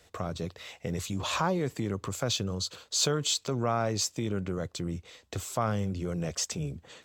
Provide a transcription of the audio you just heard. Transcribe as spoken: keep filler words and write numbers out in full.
project. And if you hire theater professionals, search the Rise Theater directory to find your next team.